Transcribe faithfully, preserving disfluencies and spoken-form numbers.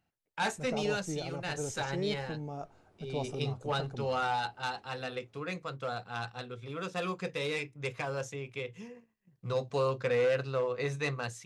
¿Has إحنا tenido تعرّفتِ así على una فضيلة الشيخ hazaña ثم eh, نتواصل en معكم، حياكم cuanto الله. a, a- a la lectura, en cuanto a, a- a los libros? Algo que te haya dejado así que no puedo creerlo, es demasiado.